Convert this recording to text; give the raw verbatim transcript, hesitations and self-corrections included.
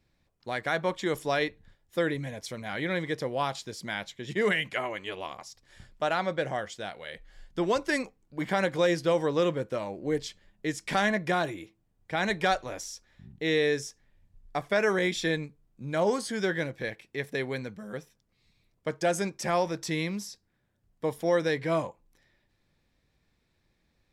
Like, I booked you a flight thirty minutes from now. You don't even get to watch this match because you ain't going. You lost. But I'm a bit harsh that way. The one thing we kind of glazed over a little bit, though, which is kind of gutty, kind of gutless, is a federation knows who they're going to pick if they win the berth, but doesn't tell the teams before they go.